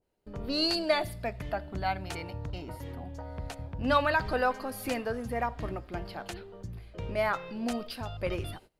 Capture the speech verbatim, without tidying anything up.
Divina, espectacular, miren esto. No me la coloco, siendo sincera, por no plancharla. Me da mucha pereza.